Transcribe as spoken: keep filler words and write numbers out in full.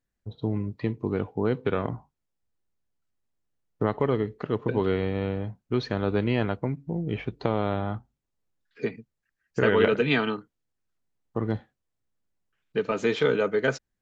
Estuvo un tiempo que lo jugué, pero me acuerdo que creo que fue porque Lucian lo tenía en la compu y yo estaba. Sí. ¿Sabes Creo por que qué lo la. tenía o no? ¿Por qué? Le pasé yo el A P K